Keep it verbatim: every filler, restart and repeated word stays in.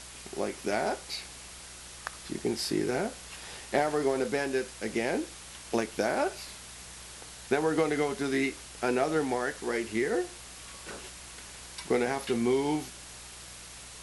like that. You can see that. And we're going to bend it again like that. Then we're going to go to the another mark right here. We're going to have to move